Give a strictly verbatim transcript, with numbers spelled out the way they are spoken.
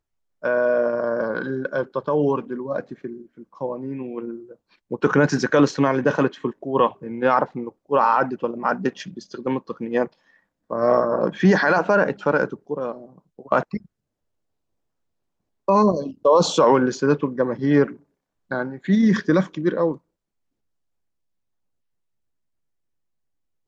آه، التطور دلوقتي في في القوانين وال- وتقنيات الذكاء الاصطناعي اللي دخلت في الكورة، إن يعرف إن الكورة عدت ولا ما عدتش باستخدام التقنيات. ففي حالات فرقت فرقت الكورة. وأكيد اه التوسع والاستادات والجماهير، يعني في اختلاف كبير قوي.